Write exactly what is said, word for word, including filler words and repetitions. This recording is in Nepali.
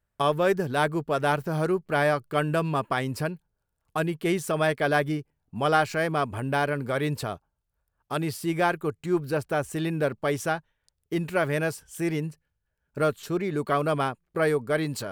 अवैध लागुपदार्थहरू प्रायः कन्डममा पाइन्छन् अनि केही समयका लागि मलाशयमा भण्डारण गरिन्छ अनि सिगारको ट्युबजस्ता सिलिन्डर पैसा, इन्ट्राभेनस सिरिन्ज र छुरी लुकाउनमा प्रयोग गरिन्छ।